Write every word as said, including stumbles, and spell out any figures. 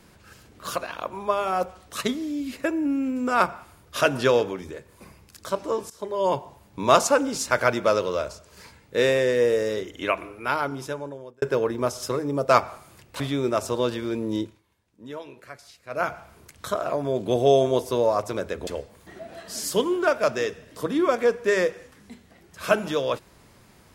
これはまあ大変な繁盛ぶりで、かとそのまさに盛り場でございます。えー、いろんな見せ物も出ております。それにまた不自由なその自分に日本各地からかもうご宝物を集めてご賞、その中でとりわけて繁盛